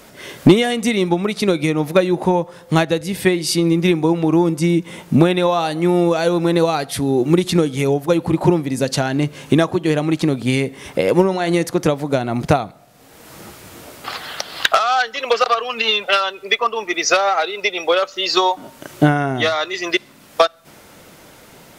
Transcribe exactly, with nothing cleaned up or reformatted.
niya indirimbo muri kino gihe novuga yuko nka Daddy Face indirimbo y'umurundi mwene wanyu ari mwene wacu muri kino gihe wovuga yuko uri kurumviriza cyane inakuryohera muri kino gihe eh, muri umwanya nyine two turavugana mutama ah indirimbo z'abarundi uh, ndiko ndumviriza ari indirimbo ya Fizo ah. ya nizindi